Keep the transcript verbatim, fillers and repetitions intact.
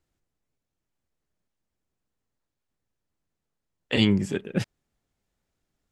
En güzeli.